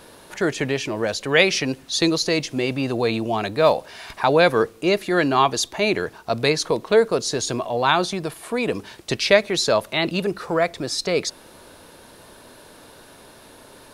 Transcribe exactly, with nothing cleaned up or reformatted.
After a traditional restoration, single stage may be the way you want to go. However, if you're a novice painter, a base coat clear coat system allows you the freedom to check yourself and even correct mistakes.